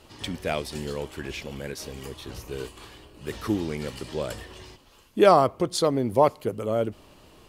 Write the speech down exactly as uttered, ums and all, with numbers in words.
two thousand year old traditional medicine, which is the, the cooling of the blood. Yeah, I put some in vodka, but I had to